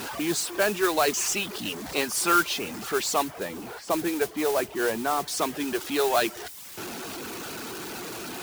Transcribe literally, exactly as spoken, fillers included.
You spend your life seeking and searching for something, something to feel like you're enough, something to feel like